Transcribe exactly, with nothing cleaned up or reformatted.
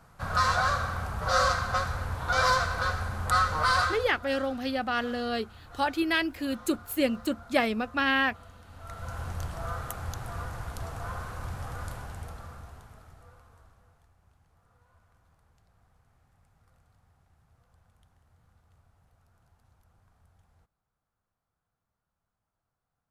ไม่อยากไปโรงพยาบาลเลยเพราะที่นั่นคือจุดเสี่ยงจุดใหญ่มากๆ